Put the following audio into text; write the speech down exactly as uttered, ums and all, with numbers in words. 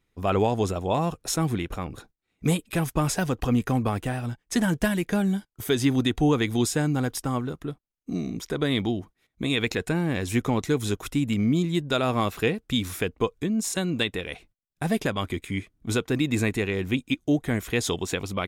valoir vos avoirs sans vous les prendre. Mais quand vous pensez à votre premier compte bancaire, tu sais, dans le temps à l'école, là, vous faisiez vos dépôts avec vos scènes dans la petite enveloppe. Là. Hum, c'était bien beau. Mais avec le temps, ce vieux compte-là vous a coûté des milliers de dollars en frais, puis vous ne faites pas une scène d'intérêt. Avec la Banque Q, vous obtenez des intérêts élevés et aucun frais sur vos services bancaires.